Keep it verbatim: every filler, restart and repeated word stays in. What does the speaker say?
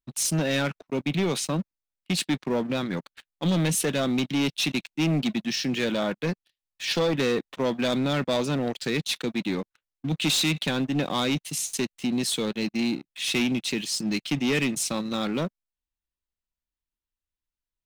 bağlantısını eğer kurabiliyorsan hiçbir problem yok. Ama mesela milliyetçilik, din gibi düşüncelerde şöyle problemler bazen ortaya çıkabiliyor. Bu kişi kendini ait hissettiğini söylediği şeyin içerisindeki diğer insanlarla